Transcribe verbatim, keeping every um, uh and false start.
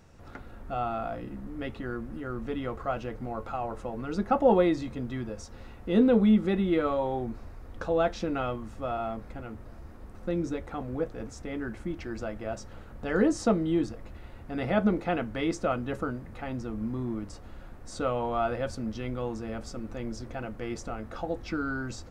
uh, make your, your video project more powerful. And there's a couple of ways you can do this. In the WeVideo collection of uh, kind of things that come with it, standard features, I guess, there is some music. And they have them kind of based on different kinds of moods. So uh, they have some jingles, they have some things kind of based on cultures.